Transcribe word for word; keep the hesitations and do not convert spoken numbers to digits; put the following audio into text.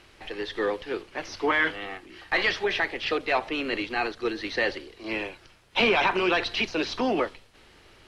after this girl, too. That's square. Yeah. I just wish I could show Delphine that he's not as good as he says he is. Yeah. Hey, I happen to know he likes cheats on his schoolwork.